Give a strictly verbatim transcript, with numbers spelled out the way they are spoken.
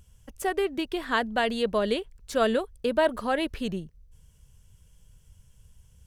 বাচ্চাদের দিকে হাত বাড়িয়ে বলে, চলো, এবার ঘরে ফিরি।